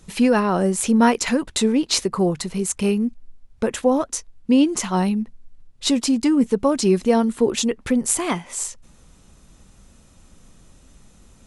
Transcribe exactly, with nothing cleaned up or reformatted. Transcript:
few hours he might hope to reach the court of his king. But what, meantime, should he do with the body of the unfortunate princess?